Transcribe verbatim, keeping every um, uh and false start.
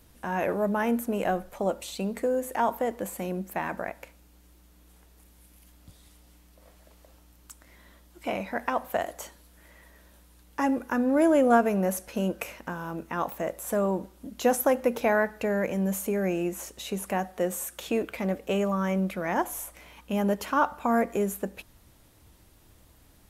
Uh, it reminds me of Pull-Up Shinku's outfit, the same fabric. Okay, her outfit. I'm, I'm really loving this pink um, outfit. So just like the character in the series, she's got this cute kind of A-line dress, and the top part is the